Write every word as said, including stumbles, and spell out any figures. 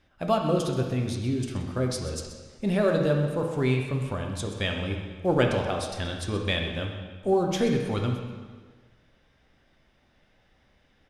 I bought most of the things used from Craigslist, inherited them for free from friends or family, or rental house tenants who abandoned them, or traded for them.